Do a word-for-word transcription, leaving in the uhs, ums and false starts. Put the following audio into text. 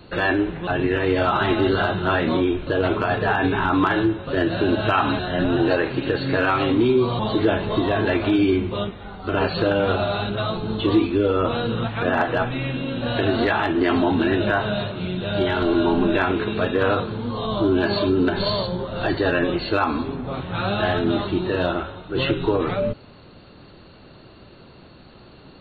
Dan Hari Raya Aidiladha ini dalam keadaan aman dan tentram, dan negara kita sekarang ini sudah tidak lagi berasa curiga terhadap kerajaan yang memerintah yang memegang kepada lunas-lunas ajaran Islam, dan kita bersyukur